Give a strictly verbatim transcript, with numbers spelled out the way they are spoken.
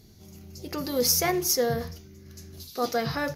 It'll do a sensor, but I hope